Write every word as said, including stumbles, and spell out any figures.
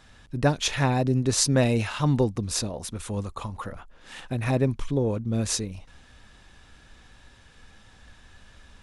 The Dutch had, in dismay, humbled themselves before the conqueror, and had implored mercy.